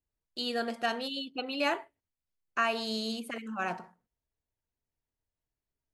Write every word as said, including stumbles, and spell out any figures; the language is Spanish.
Y donde está mi familiar, ahí sale más barato.